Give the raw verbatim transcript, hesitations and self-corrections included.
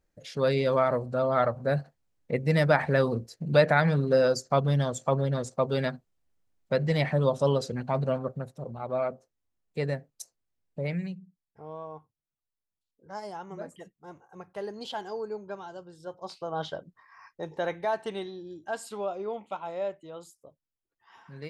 شوية وأعرف ده وأعرف ده. الدنيا بقى حلوت، بقيت عامل آه، صحاب هنا وصحاب هنا وصحاب هنا. فالدنيا حلوة، أخلص المحاضرة نروح نفطر مع بعض كده. فاهمني؟ اه. لا يا عم، ما بس تكل- ما ما تكلمنيش عن اول يوم جامعة ده بالذات اصلا، عشان انت رجعتني لأسوأ يوم في حياتي يا اسطى.